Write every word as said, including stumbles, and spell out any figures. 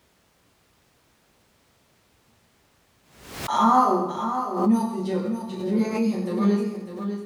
Au, au, no, pues yo, no, yo le dije, gente molesta, gente molesta.